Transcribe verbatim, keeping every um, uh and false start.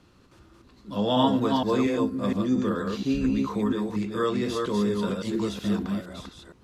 Along with William of Newburgh, he recorded the earliest stories of English vampires.